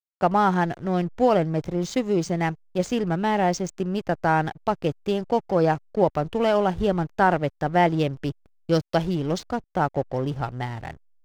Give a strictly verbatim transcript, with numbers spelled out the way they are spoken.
maahan noin puolen metrin syvyisenä ja silmämääräisesti mitataan pakettien koko ja kuopan tulee olla hieman tarvetta väljempi, jotta hiillos kattaa koko lihamäärän.